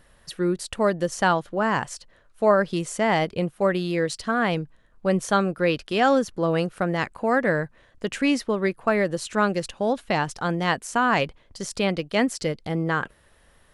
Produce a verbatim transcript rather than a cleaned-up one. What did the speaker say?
his roots toward the southwest, for he said, in forty years' time, when some great gale is blowing from that quarter, the trees will require the strongest holdfast on that side to stand against it and not